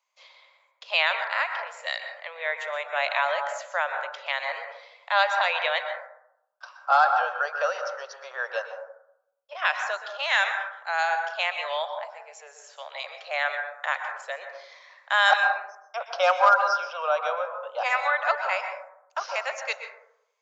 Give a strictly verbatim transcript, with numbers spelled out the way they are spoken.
Cam Atkinson, and we are joined by Alex from The Cannon. Alex, how are you doing? Uh, I'm doing great, Kelly. It's great to be here again. Yeah, so Cam, uh, Camuel, I think is his full name, Cam Atkinson. Um, Camward is usually what I go with. But yeah. Camward, okay. Okay, that's good.